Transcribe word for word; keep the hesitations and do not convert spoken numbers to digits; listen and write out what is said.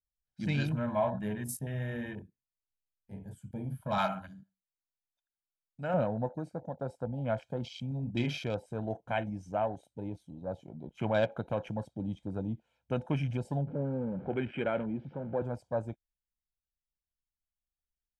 E o preço Sim. normal dele ser é é super inflado, né? Não, uma coisa que acontece também, acho que a Steam não deixa você localizar os preços. Acho, tinha uma época que ela tinha umas políticas ali, tanto que hoje em dia você não, com- como eles tiraram isso, você não pode mais fazer